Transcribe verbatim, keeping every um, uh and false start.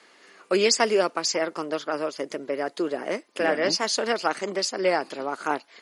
Hoy he salido a pasear con dos grados de temperatura, ¿eh? Claro, bueno. A esas horas la gente sale a trabajar.